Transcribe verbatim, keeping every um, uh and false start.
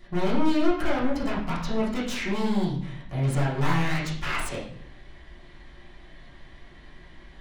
When you come to the bottom of the tree, there is a large passage.